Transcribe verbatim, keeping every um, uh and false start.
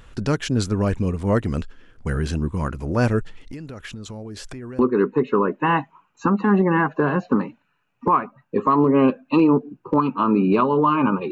Deduction is the right mode of argument, whereas in regard to the latter, induction is always theoretical. Look at a picture like that, sometimes you're going to have to estimate. But if I'm looking at any point on the yellow line, on the